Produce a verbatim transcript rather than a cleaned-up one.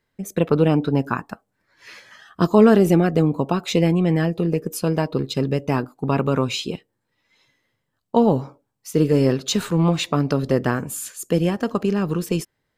spre pădurea întunecată. Acolo, rezemat de un copac, ședea nimeni altul decât soldatul cel beteag, cu barbă roșie. "Oh!" strigă el, "ce frumoși pantofi de dans!" Speriată, copila a vrut să-i